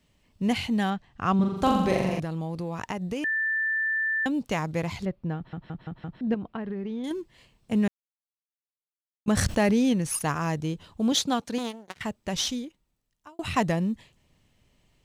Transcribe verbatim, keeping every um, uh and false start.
نحن عم نطبق هذا الموضوع، قد ايه نستمتع برحلتنا، مقررين انه مختارين السعادة ومش ناطرين حتى شيء او حدا